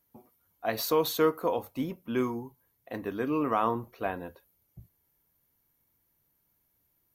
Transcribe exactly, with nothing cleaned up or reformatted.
I saw circle of deep blue and a little round planet.